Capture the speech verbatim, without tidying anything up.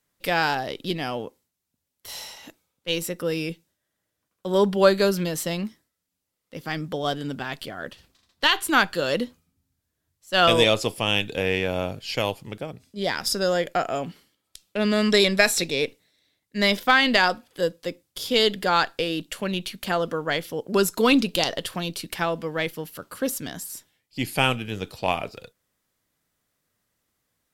uh, you know, basically a little boy goes missing. They find blood in the backyard. That's not good. So, and they also find a uh, shell from a gun. Yeah, so they're like, uh-oh. And then they investigate, and they find out that the kid got a twenty-two caliber rifle, was going to get a twenty-two caliber rifle for Christmas. He found it in the closet.